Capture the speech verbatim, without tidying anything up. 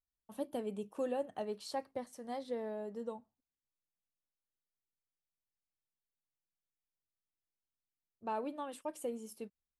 En fait, t'avais des colonnes avec chaque personnage euh, dedans. Bah oui, non, mais je crois que ça existe plus.